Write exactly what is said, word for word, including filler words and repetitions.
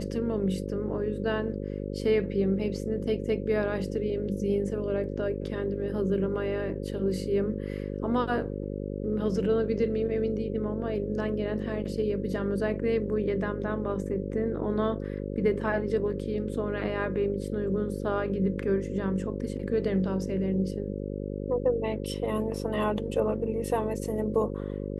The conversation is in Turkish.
araştırmamıştım. O yüzden şey yapayım, hepsini tek tek bir araştırayım. Zihinsel olarak da kendimi hazırlamaya çalışayım. Ama hazırlanabilir miyim emin değilim ama elimden gelen her şeyi yapacağım. Özellikle bu Yedem'den bahsettin. Ona bir detaylıca bakayım. Sonra eğer benim için uygunsa gidip görüşeceğim. Çok teşekkür ederim tavsiyelerin için. Ne demek? Yani sana yardımcı olabildiysem ve seni bu